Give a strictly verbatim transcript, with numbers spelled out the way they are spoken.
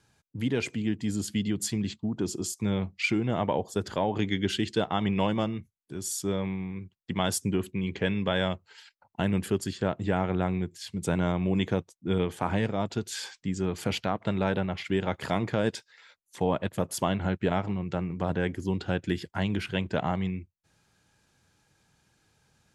widerspiegelt dieses Video ziemlich gut. Es ist eine schöne, aber auch sehr traurige Geschichte. Armin Neumann, das, ähm, die meisten dürften ihn kennen, war ja einundvierzig Jahr, Jahre lang mit, mit seiner Monika äh, verheiratet. Diese verstarb dann leider nach schwerer Krankheit vor etwa zweieinhalb Jahren und dann war der gesundheitlich eingeschränkte Armin